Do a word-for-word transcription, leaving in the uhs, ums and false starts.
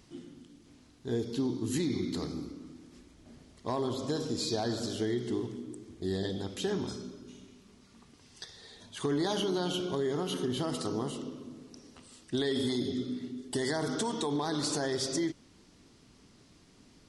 ε, του βίου των. Όλος δεν θυσιάζει τη ζωή του για ένα ψέμα. Σχολιάζοντας, ο Ιερός Χρυσόστομος λέγει: και γαρ τούτο μάλιστα εστί